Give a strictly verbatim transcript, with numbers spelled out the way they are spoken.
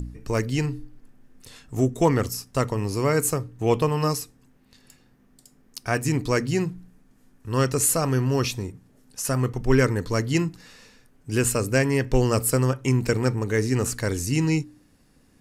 плагин WooCommerce, так он называется. Вот он у нас. Один плагин, но это самый мощный, самый популярный плагин для создания полноценного интернет-магазина с корзиной